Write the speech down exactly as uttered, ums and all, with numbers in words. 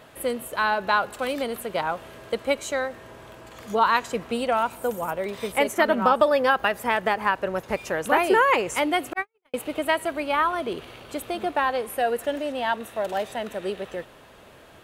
Since uh, about twenty minutes ago, the picture will actually beat off the water. You can see instead of bubbling off. up. I've had that happen with pictures. Right. That's nice. And that's very nice because that's a reality. Just think about it. So it's going to be in the albums for a lifetime to leave with your